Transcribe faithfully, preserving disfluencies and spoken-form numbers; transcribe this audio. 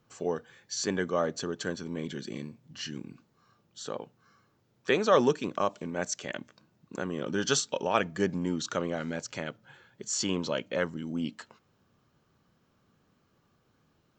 for Syndergaard to return to the majors in June. So things are looking up in Mets camp. I mean, there's just a lot of good news coming out of Mets camp, it seems like, every week.